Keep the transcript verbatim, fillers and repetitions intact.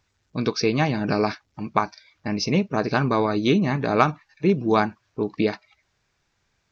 Untuk C-nya yang adalah empat. Dan di sini perhatikan bahwa Y-nya dalam ribuan rupiah.